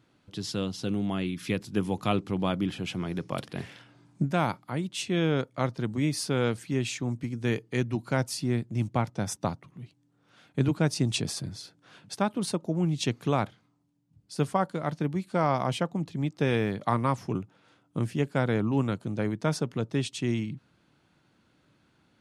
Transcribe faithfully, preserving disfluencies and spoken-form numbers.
să, să nu mai fie atât de vocal probabil și așa mai departe. Da, aici ar trebui să fie și un pic de educație din partea statului. Educație în ce sens? Statul să comunice clar, să facă, ar trebui ca, așa cum trimite ANAF-ul în fiecare lună, când ai uitat să plătești cei